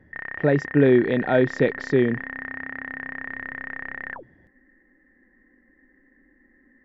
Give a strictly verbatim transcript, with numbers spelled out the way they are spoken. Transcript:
Place blue in oh six soon.